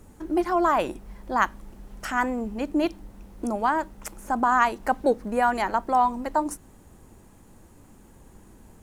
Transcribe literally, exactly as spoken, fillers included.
ไม่เท่าไหร่หลักพันนิดๆหนูว่าสบายกระปุกเดียวเนี่ยรับรองไม่ต้อง